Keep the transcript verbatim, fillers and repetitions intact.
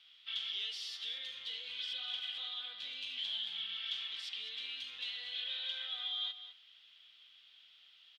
Yesterdays are far behind. It's getting better.